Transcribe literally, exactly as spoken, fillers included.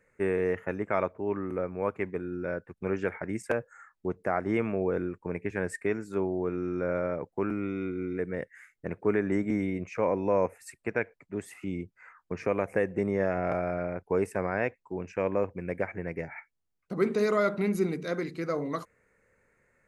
يخليك على طول مواكب التكنولوجيا الحديثة والتعليم والكوميونيكيشن سكيلز وكل ما يعني كل اللي يجي ان شاء الله في سكتك دوس فيه، وان شاء الله هتلاقي الدنيا كويسة معاك، وان شاء الله من نجاح لنجاح. طب انت ايه رأيك ننزل نتقابل كده وناخد